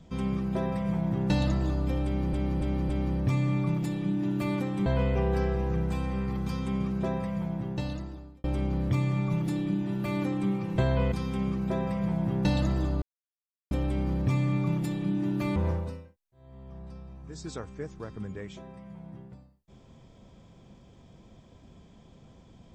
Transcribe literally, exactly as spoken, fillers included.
This is our fifth recommendation.